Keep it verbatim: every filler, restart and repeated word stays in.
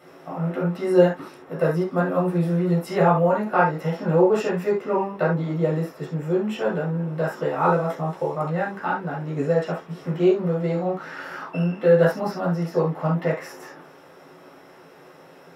Und, und diese, da sieht man irgendwie so wie eine Ziehharmonika, die technologische Entwicklung, dann die idealistischen Wünsche, dann das Reale, was man programmieren kann, dann die gesellschaftlichen Gegenbewegungen. Und äh, das muss man sich so im Kontext